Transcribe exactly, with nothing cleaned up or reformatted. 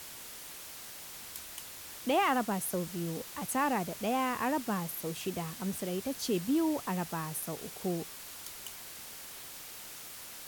Ɗaya a raba sau biyu a tara da ɗaya a raba sau shida. Amsar ita ce biyu a raba sau uku.